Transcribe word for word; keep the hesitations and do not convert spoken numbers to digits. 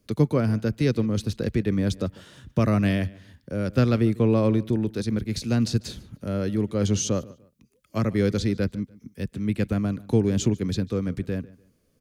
Koko ajan tämä tieto myös tästä epidemiasta paranee. Tällä viikolla oli tullut esimerkiksi Lancet-julkaisussa arvioita siitä, että, että mikä tämän koulujen sulkemisen toimenpiteen